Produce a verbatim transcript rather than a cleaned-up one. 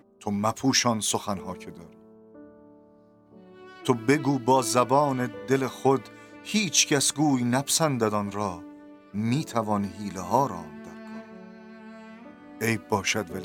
تو مپوشان سخنها که داری. تو بگو با زبان دل خود، هیچ کس گوی نپسندد آن را، میتوان حیله ها را در کار. عیب باشد ولی